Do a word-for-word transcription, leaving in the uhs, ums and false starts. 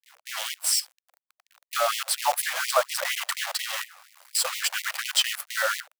points. Uh, so hopefully there's like a community solution that we can achieve where